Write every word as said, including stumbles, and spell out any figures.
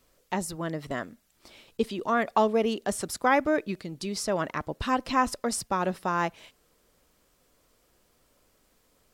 as one of them. If you aren't already a subscriber, you can do so on Apple Podcasts or Spotify.